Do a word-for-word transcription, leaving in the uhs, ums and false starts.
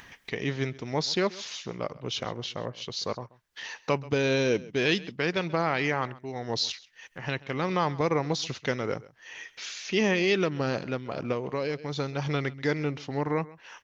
كايفنت مصيف لا، بشع بشع وحش الصراحة. طب آه، بعيد بعيدا بقى ايه عن جوه مصر، احنا اتكلمنا عن بره مصر في كندا. فيها ايه لما لما لو رأيك مثلا ان احنا نتجنن في مرة